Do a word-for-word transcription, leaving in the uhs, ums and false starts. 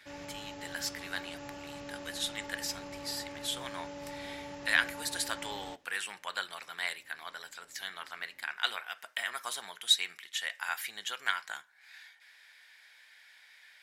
della scrivania pulita. Questi sono interessantissimi, sono eh, anche questo è stato preso un po' dal Nord America, no? Dalla tradizione nordamericana. Allora, è una cosa molto semplice: a fine giornata